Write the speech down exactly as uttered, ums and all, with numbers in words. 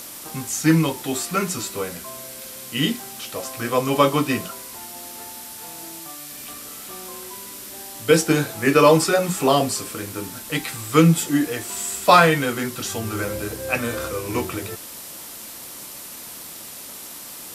Цимното слънцестоене и щастлива нова година. Beste Nederlandse en Vlaamse vrienden, ik wens u een fijne winterzonnewende en een gelukkig